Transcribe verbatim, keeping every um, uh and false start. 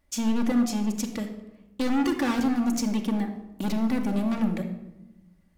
ജീവിതം ജീവിച്ചിട്ട് എന്ത് കാര്യമെന്ന് ചിന്തിക്കുന്ന ഇരുണ്ട ദിനങ്ങളുണ്ട്.